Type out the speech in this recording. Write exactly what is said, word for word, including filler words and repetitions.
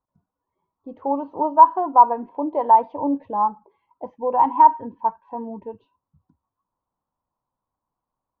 Die Todesursache war beim Fund der Leiche unklar, es wurde ein Herzinfarkt vermutet.